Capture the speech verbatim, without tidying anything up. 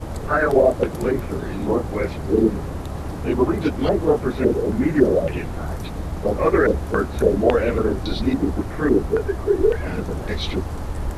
Hiawatha Glacier in northwest Oregon. They believe it might represent a meteorite impact, but other experts say more evidence is needed to prove that the crater has an extra